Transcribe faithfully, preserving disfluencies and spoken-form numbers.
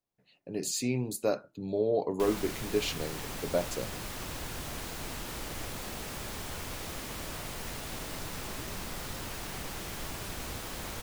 and it seems that the more aerobic conditioning, the better.